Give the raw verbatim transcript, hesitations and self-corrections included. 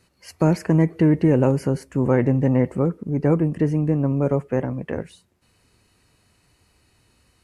Sparse connectivity allows us to widen the network without increasing the number of parameters.